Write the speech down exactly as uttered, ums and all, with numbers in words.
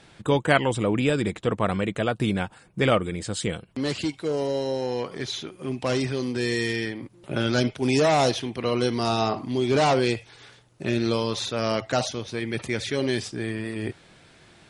Carlos Lauría, director para América Latina de la organización. México es un país donde la impunidad es un problema muy grave en los uh, casos de investigaciones de